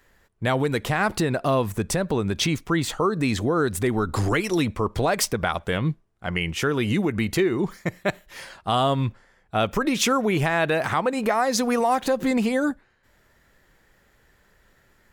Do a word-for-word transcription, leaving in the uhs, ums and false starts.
Now, when the captain of the temple and the chief priests heard these words, they were greatly perplexed about them. I mean, surely you would be too. um, uh, pretty sure we had, uh, how many guys that we locked up in here?